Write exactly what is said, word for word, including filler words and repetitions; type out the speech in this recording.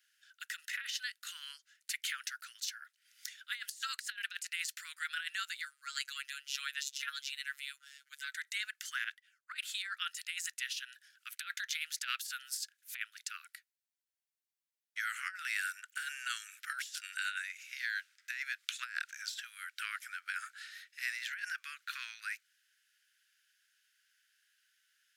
A compassionate call to counterculture. I am so excited about today's program, and I know that you're really going to enjoy this challenging interview with Doctor David Platt right here on today's edition of Doctor James Dobson's Family Talk. You're hardly an unknown person uh, here. David Platt is who we're talking about, and he's written a book called A